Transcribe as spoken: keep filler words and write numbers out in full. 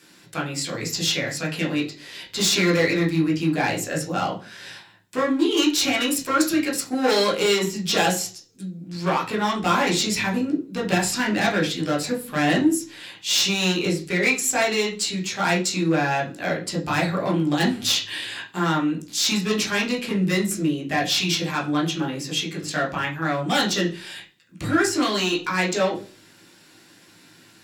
funny stories to share. So I can't wait to share their interview with you guys as well. For me, Channing's first week of school is just rocking on by. She's having the best time ever. She loves her friends. She is very excited to try to uh, or to buy her own lunch. Um, she's been trying to convince me that she should have lunch money so she could start buying her own lunch. And personally, I don't